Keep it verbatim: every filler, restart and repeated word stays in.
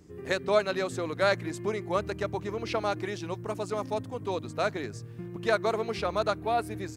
Retorna ali ao seu lugar, Cris, por enquanto. Daqui a pouquinho vamos chamar a Cris de novo para fazer uma foto com todos, tá, Cris? Porque agora vamos chamar da quase visão.